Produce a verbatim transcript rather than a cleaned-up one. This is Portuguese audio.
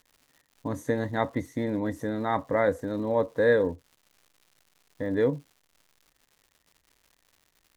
Uma cena na piscina, uma cena na praia, cena no hotel, entendeu?